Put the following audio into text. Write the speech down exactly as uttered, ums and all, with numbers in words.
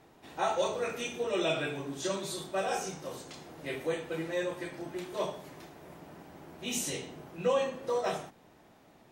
Ah, otro artículo, La Revolución y sus Parásitos, que fue el primero que publicó. Dice, no en todas